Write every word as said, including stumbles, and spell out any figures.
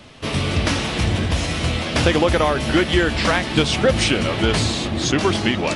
Take a look at our Goodyear track description of this super speedway.